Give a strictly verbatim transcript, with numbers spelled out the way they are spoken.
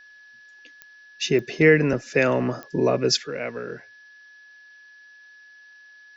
She appeared in the film "Love Is Forever".